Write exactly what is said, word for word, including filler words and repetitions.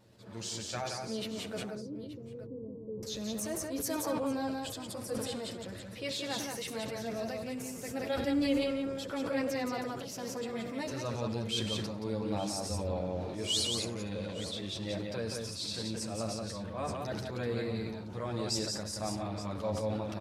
Dłuższy czas. Mieliśmy przygotować strzelnice. Liceum ogólne szczątce do śmieci. Pierwszy raz jesteśmy na tych zawodach, więc tak naprawdę nie wiem, czy konkurencja ma taki sam poziom jak my. Te zawody przygotowują nas do już służby ojczyźnie. To jest strzelnica laserowa, na której broń jest taka sama wagową.